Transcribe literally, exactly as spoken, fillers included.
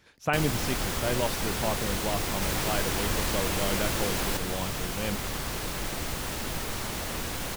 Same with the Sixers. They lost to the Typhoons last time they played a week or so ago. That caused a bit of line through them.